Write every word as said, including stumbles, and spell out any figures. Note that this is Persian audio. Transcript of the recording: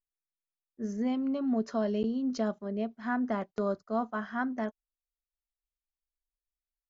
ضمن مطالعه این جوانب هم در دادگاه و هم در